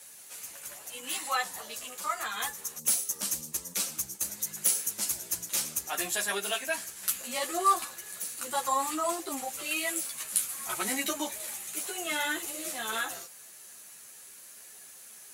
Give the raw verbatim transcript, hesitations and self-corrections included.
Ini buat bikin donat. Ada yang bisa saya bantu lagi, kita? Iya, duh. Minta tolong dong, tumbukin. Apanya ditumbuk? Itunya, ininya.